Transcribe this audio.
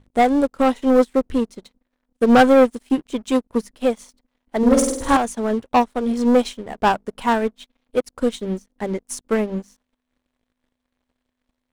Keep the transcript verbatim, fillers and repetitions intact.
Then the caution was repeated. The mother of the future Duke was kissed, and Mister Palliser went off on his mission about the carriage, its cushions, and its springs.